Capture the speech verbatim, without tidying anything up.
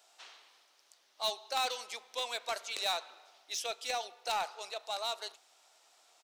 Altar onde o pão é partilhado. Isso aqui é altar, onde a palavra